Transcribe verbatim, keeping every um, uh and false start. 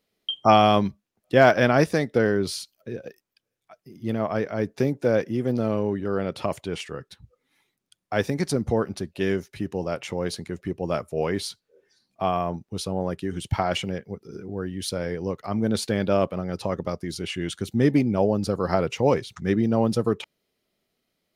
Um, yeah, and I think there's, you know, I, I think that even though you're in a tough district, I think it's important to give people that choice and give people that voice. Um, with someone like you who's passionate, where you say, look, I'm going to stand up and I'm going to talk about these issues, because maybe no one's ever had a choice. Maybe no one's ever